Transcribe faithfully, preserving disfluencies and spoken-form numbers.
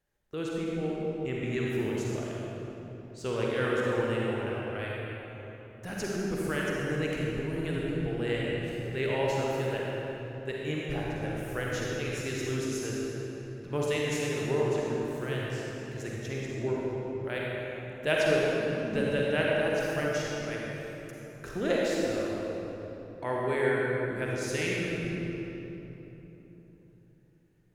those people and be influenced by it. So like arrows going in, going out, right? That's a group of friends, and then they can bring other people in. They also feel that the impact of that friendship. I think C S Lewis says the most dangerous thing in the world is a group of friends because they can change the world, right? That's what that, that, that that's friendship, right? Cliques, though, are where you have the same